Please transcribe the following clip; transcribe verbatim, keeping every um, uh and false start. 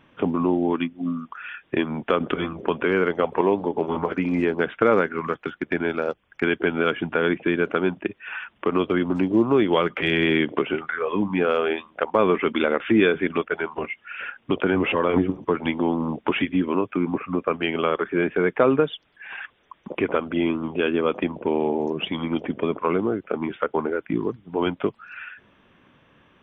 Por ejemplo, no hubo ningún, en, tanto en Pontevedra, en Campolongo, como en Marín y en Estrada, que son las tres que tiene la que depende de la Xunta de Galicia directamente, pues no tuvimos ninguno, igual que pues en Ribadumia, en Cambados o en Vilagarcía, es decir, no tenemos no tenemos ahora mismo pues ningún positivo, ¿no? Tuvimos uno también en la residencia de Caldas, que también ya lleva tiempo sin ningún tipo de problema, que también está con negativo. Bueno, de momento